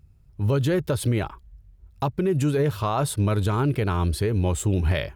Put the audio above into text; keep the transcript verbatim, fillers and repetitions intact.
وجہ تسمیہ: اپنے جزءِ خاص مرجان کے نام سے موسوم ہے۔